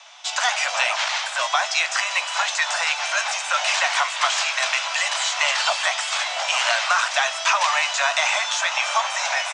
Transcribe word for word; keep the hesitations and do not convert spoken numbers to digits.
Strecke bringen. Sobald ihr Trainingsfrüchte trägt, wird sie zur Killerkampfmaschine mit blitzschnellen Reflexen. Ihre Macht als Power Ranger erhält Shreddy vom Säbel.